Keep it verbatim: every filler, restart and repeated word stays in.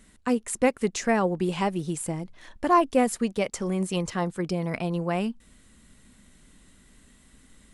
"I expect the trail will be heavy," he said, "but I guess we'd get to Lindsay in time for dinner anyway."